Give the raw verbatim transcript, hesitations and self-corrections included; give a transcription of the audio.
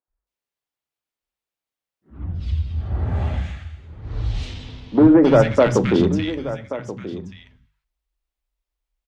Losing our specialty. Losing our specialty.